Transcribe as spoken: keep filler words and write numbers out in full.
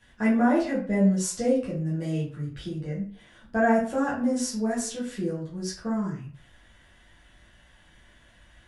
"I might have been mistaken," the maid repeated, "but I thought Miss Westerfield was crying."